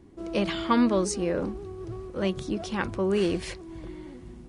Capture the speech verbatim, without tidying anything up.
It humbles you like you can't believe.